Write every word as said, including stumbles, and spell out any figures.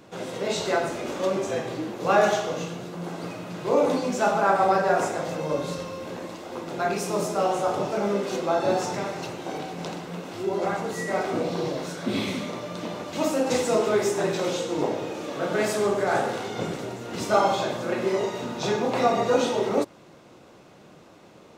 Mešťanské konce, Lajoškoš, bojovník za práva Maďarska v Polsku. Takisto stal za otrhnutie Maďarska od Rakúska a Polska. V podstate chcel to isté, čo Štúr, len pre svoju krajinu. Stále však tvrdil, že pokiaľ by došlo k